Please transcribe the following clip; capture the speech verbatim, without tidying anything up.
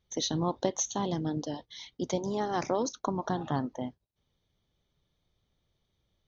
Se llamó Pet Salamander y tenía a Ross como cantante.